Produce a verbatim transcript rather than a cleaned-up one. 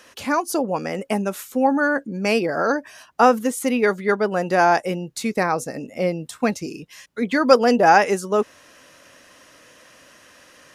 councilwoman and the former mayor of the city of Yorba Linda in two thousand twenty. Yorba Linda is located